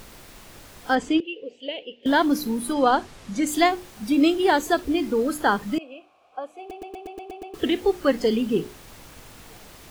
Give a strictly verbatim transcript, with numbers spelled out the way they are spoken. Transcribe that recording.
असें गी उसलै इक्कला महसूस होआ जिसलै जिनेंगी अस अपने दोस्त आखदे हे असें ट्रिप उप्पर चली गे।